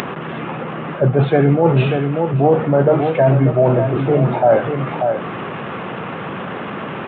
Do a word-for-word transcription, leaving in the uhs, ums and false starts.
At the ceremony, both medals can be worn at the same time.